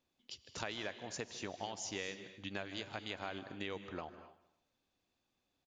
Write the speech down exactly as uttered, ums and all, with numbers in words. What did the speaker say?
trahit la conception ancienne du navire amiral Néoplan.